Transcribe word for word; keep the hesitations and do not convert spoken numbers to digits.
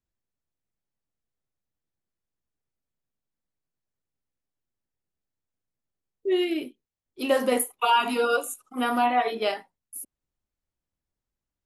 Sí. Y los vestuarios, una maravilla.